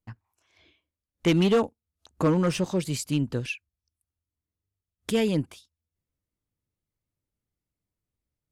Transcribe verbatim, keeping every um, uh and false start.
Te miro con unos ojos distintos. ¿Qué hay en ti?